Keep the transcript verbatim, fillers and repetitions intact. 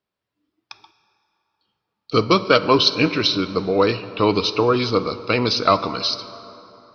The book that most interested the boy told the stories of a famous alchemist.